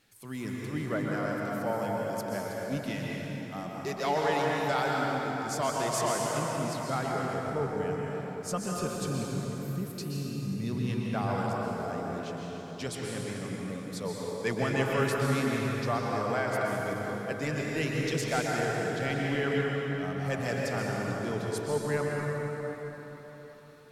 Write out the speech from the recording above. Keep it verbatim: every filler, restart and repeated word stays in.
three and three right now after falling this past weekend. Um, it already valued, they saw, they saw an increased value of their program, something to the tune of fifteen million dollars in valuation just for him being on the name. So they won their first three and they dropped their last three. But at the end of the day, he just got there in January, um, hadn't had the time to really build his program.